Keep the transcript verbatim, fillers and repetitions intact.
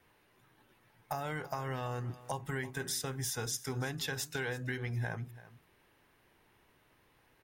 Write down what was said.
Aer Arann operated services to Manchester and Birmingham.